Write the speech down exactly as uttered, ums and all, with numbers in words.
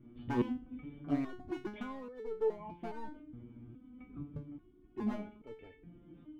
Uh, did the power ever go off on it? Okay.